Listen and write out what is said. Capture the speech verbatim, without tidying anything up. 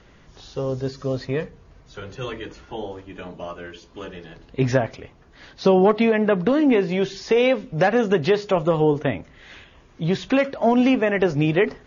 So this goes here. So until it gets full, you don't bother splitting it. Exactly. So what you end up doing is you save, that is the gist of the whole thing. You split only when it is needed.